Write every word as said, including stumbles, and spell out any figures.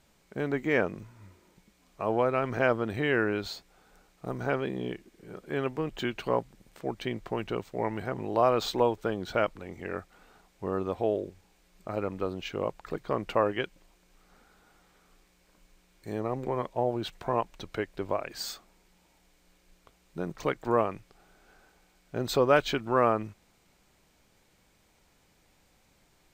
And again, uh, what I'm having here is I'm having in Ubuntu twelve fourteen point oh four, I'm having a lot of slow things happening here where the whole item doesn't show up. Click on target, and I'm going to always prompt to pick device. Then click run. And so that should run.